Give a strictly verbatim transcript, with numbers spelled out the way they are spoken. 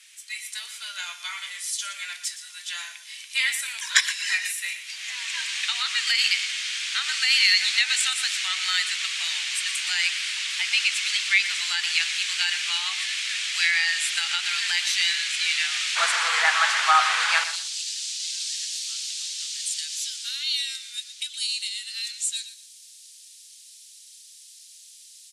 They still feel that Obama is strong enough to do the job. Here are some of what people had to say. Oh, I'm elated. I'm elated. And you never saw such long lines at the polls. It's like, I think it's really great because a lot of young people got involved, whereas the other elections, you know, wasn't really that much involvement with young people.